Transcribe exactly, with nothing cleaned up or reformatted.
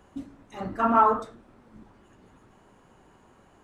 and come out